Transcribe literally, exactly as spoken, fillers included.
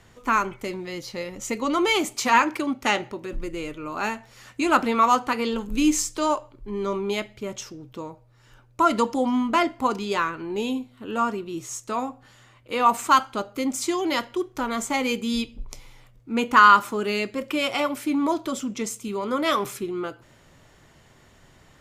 Tante invece, secondo me c'è anche un tempo per vederlo, eh. Io la prima volta che l'ho visto non mi è piaciuto, poi dopo un bel po' di anni l'ho rivisto e ho fatto attenzione a tutta una serie di metafore, perché è un film molto suggestivo, non è un film